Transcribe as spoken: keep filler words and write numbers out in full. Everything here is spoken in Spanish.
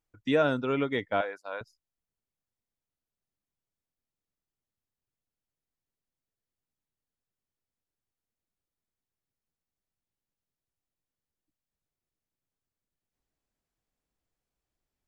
divertida dentro de lo que cabe, ¿sabes?